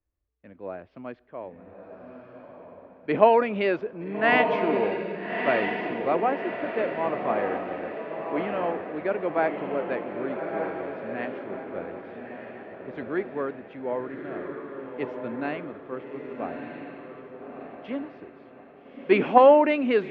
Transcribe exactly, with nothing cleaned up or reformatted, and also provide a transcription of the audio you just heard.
in a glass. Somebody's calling. Beholding his natural face. Why does he put that modifier in there? Well, you know, we got to go back to what that Greek word is, natural face. It's a Greek word that you already know. It's the name of the first book of the Bible, Genesis. Beholding his